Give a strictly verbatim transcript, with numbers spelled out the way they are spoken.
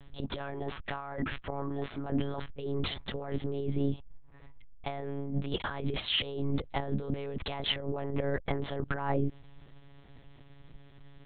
He turned a scarred, formless muddle of paint towards Maisie, and the eyes exchanged as though they would catch her wonder and surprise.